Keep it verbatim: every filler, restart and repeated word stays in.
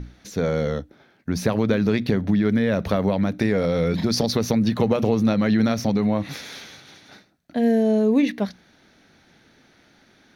Euh, le cerveau d'Aldric bouillonnait après avoir maté euh, deux cent soixante-dix combats de Rose Namajunas en deux mois. Euh, oui, je pars.